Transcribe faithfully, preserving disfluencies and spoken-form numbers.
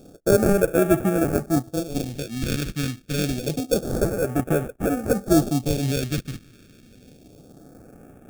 And then other kind of important that medicine study. I think that's sad because I think that's person told that just